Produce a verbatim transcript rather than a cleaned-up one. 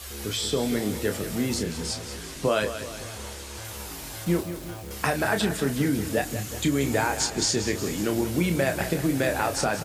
for so many different reasons. But, you know, I imagine for you that doing that specifically, you know, when we met, I think we met outside